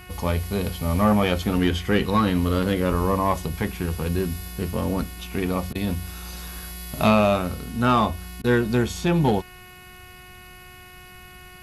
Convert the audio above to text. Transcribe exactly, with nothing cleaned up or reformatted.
look like this. Now normally that's going to be a straight line, but I think I'd run off the picture if I did, if I went straight off the end. Uh, now, there, there's symbols.